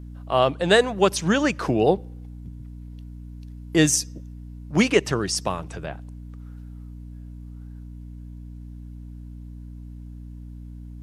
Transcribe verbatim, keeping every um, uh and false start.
Um, and then what's really cool is we get to respond to that.